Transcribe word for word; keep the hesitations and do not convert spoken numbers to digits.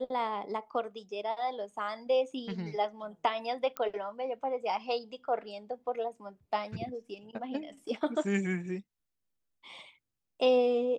la, la cordillera de los Andes y uh-huh. las montañas de Colombia. Yo parecía Heidi corriendo por las montañas, así en mi imaginación. Sí, sí, sí. Eh,